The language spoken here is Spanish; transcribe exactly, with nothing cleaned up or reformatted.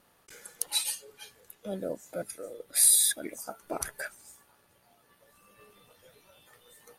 Hello perros, Aloha Park.